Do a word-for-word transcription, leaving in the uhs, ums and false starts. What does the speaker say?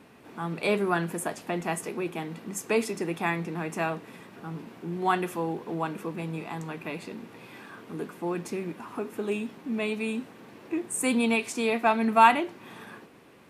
um, everyone for such a fantastic weekend, especially to the Carrington Hotel. Um, wonderful, wonderful venue and location. I look forward to hopefully maybe seeing you next year if I'm invited.